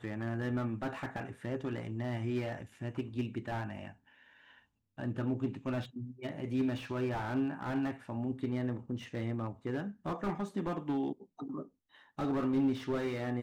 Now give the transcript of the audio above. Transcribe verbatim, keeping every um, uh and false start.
يعني انا دايما بضحك على الافيهات ولانها هي افيهات الجيل بتاعنا يعني. انت ممكن تكون عشان هي قديمة شوية عن عنك فممكن يعني ما تكونش فاهمها وكده. اكرم حسني برضو اكبر أكبر مني شوية يعني.